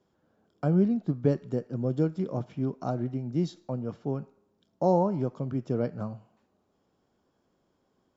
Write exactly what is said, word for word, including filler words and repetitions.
I'm willing to bet that a majority of you are reading this on your phone or your computer right now